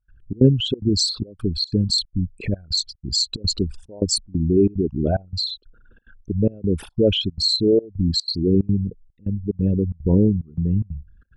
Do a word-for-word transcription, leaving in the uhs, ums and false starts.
When shall this slough of sense be cast, this dust of thoughts be laid at last, the man of flesh and soul be slain, and the man of bone remain?